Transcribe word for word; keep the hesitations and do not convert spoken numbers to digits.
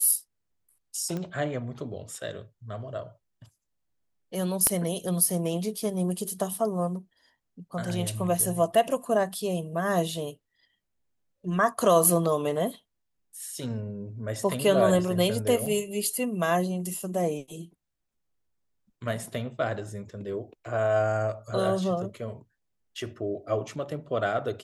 Sim, ai, é muito bom, sério, na moral. Eu não sei nem, eu não sei nem de que anime que tu tá falando. Enquanto a Ai, gente conversa, amiga. eu vou até procurar aqui a imagem. Macross o nome, né? Sim, mas Porque tem eu não vários, lembro nem de ter entendeu? vi- visto imagem disso daí. Mas tem vários, entendeu? A, a, acho Aham. que eu, tipo, a última temporada